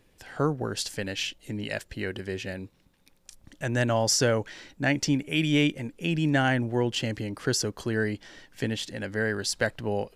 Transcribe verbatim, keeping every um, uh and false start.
her worst finish in the F P O division. And then also nineteen eighty-eight and eighty-nine world champion Chris O'Cleary finished in a very respectable